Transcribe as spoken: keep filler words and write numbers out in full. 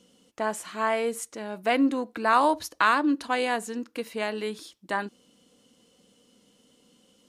Das heißt, wenn du glaubst, Abenteuer sind gefährlich, dann